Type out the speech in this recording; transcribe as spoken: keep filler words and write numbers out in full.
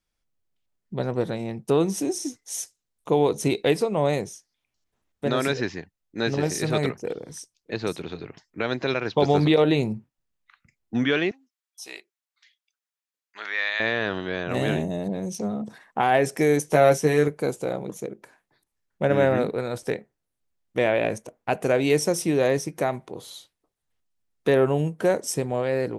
Bueno, pero y entonces, como, sí, eso no es. Bueno, No, no sí, es ese, no es no ese, es es una otro, guitarra, es, es es otro, es otro. Realmente la como respuesta un es otra. violín. ¿Un violín? Sí. Muy bien, muy bien, un violín. Eso. Ah, es que estaba cerca, estaba muy cerca. Bueno, bueno, bueno, Ujú. bueno, usted, vea, vea esta. Atraviesa ciudades y campos, pero nunca se mueve del